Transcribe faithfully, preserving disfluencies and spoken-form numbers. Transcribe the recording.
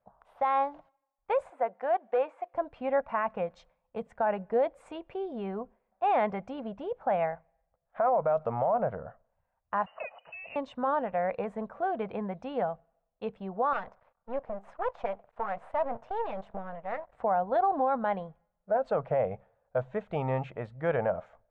三 This is a good basic computer package. It's got a good C P U and a D V D player. How about the monitor? A fifty inch monitor is included in the deal. If you want, you can switch it for a seventeen inch monitor for a little more money. That's okay. A fifteen inch is good enough.